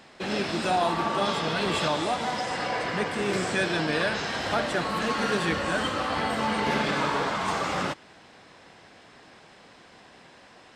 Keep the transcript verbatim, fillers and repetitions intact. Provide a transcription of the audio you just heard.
Gıda aldıktan sonra inşallah Mekke-i Mükerreme'ye hac yapmaya gidecekler.